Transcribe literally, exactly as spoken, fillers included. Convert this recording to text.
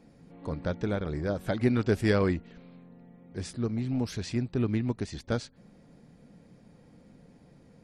contarte la realidad. Alguien nos decía hoy, es lo mismo, se siente lo mismo que si estás